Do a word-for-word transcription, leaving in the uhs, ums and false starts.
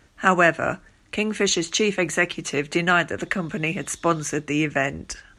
However, Kingfisher's chief executive denied that the company had sponsored the event.